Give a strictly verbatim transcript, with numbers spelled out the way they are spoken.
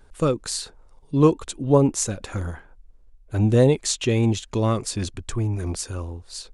Folks looked once at her, and then exchanged glances between themselves.